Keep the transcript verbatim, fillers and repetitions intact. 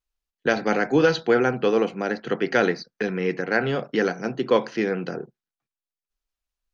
Las barracudas pueblan todos los mares tropicales, el Mediterráneo y el Atlántico occidental.